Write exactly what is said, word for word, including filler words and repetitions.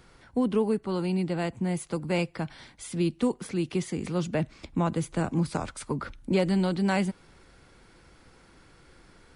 U drugoj polovini devetnaestog veka svitu slike sa izložbe Modesta Musorgskog. Jedan od najznačajnijih